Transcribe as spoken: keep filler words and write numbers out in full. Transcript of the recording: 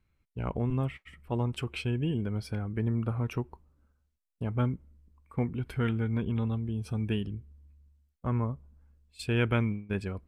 Ya onlar falan çok şey değil de mesela benim daha çok, ya ben komplo teorilerine inanan bir insan değilim. Ama şeye ben de cevap